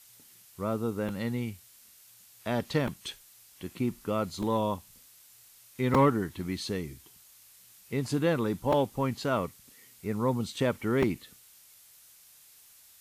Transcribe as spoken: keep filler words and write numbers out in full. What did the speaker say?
rather than any attempt to keep God's law in order to be saved. Incidentally, Paul points out in Romans chapter eight